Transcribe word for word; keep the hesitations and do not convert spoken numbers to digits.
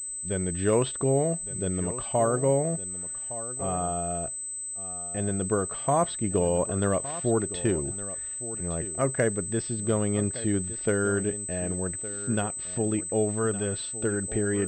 then the Jost goal, then, then the, the Makar goal, then the Makar goal, uh, uh, and then the Burakovsky goal, and, and they're up four to two. And they're up four to and you're two. Like, okay, but this is going into okay, the third, into and we're third, not fully over this third period